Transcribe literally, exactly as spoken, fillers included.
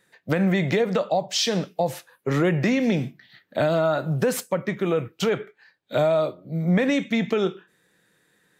when we gave the option of redeeming uh, this particular trip, uh, many people